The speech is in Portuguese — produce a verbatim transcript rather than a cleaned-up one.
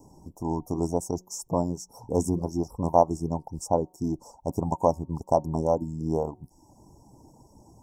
tu, todas essas questões, as energias renováveis irão começar aqui a ter uma cota de mercado maior e uh,